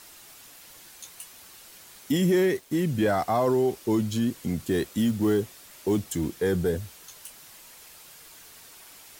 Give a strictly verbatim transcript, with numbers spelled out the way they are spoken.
Ihe ịbịa arụ ojii nke igwe otu ebe.